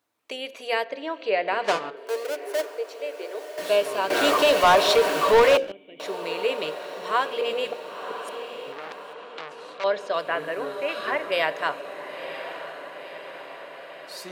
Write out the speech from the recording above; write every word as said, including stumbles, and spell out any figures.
तीर्थयात्रियों के अलावा अमृतसर पिछले दिनों बैसाखी के वार्षिक घोड़े पशु मेले में भाग लेने और सौदागरों से भर गया था।